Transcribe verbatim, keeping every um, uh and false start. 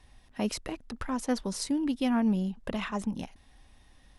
I expect the process will soon begin on me, but it hasn't yet.